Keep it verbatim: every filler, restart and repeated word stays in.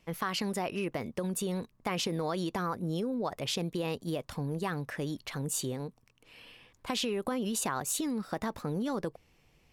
发生在日本东京，但是挪移到你我的身边也同样可以成行。它是关于小幸和他朋友的